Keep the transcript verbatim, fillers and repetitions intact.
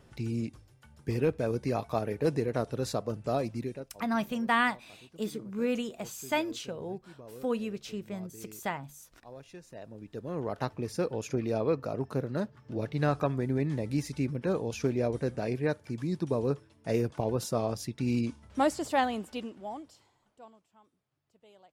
And I think that is really essential for you achieving success. රටක් ලෙස ඕස්ට්‍රේලියාව ගරු කරන වටිනාකම් වෙනුවෙන් නැගී සිටීමට ඕස්ට්‍රේලියාවට ධෛර්යයක් තිබිය යුතු බව ඇය පවසා සිටී. Most Australians didn't want Donald Trump to be elected.